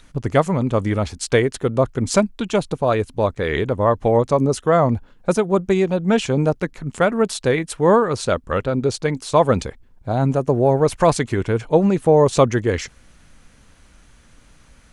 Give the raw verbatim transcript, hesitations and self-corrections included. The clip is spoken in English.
But the government of the United States could not consent to justify its blockade of our ports on this ground, as it would be an admission that the Confederate States were a separate and distinct sovereignty, and that the war was prosecuted only for subjugation.